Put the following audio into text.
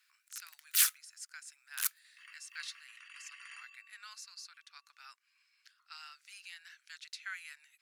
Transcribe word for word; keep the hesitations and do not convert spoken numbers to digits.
So we will be discussing that, especially what's on the market, and also sort of talk about uh, vegan, vegetarian